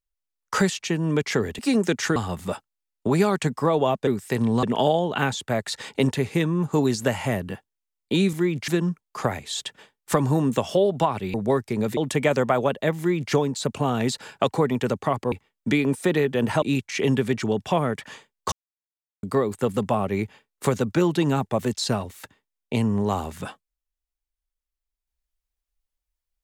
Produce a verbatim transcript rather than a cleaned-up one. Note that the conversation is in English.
Christian maturity, seeking the true love. We are to grow up in love in all aspects into Him who is the head, even Christ, from whom the whole body, working of held together by what every joint supplies, according to the proper, being fitted and held each individual part, the growth of the body for the building up of itself in love.